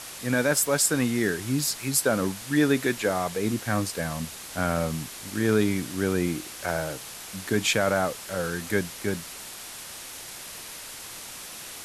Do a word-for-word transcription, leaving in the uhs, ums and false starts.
You know, that's less than a year. He's he's done a really good job, eighty pounds down. Um, really, really uh, good shout out, or good, good